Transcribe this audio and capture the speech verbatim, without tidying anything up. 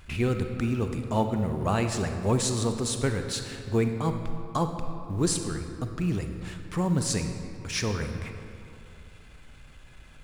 Hear the peal of the organ arise like voices of the spirits, going up, up, whispering, appealing, promising, assuring.